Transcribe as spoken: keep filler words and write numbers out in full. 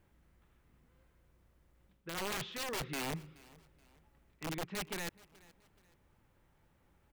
that I want to share with you, and you can take it as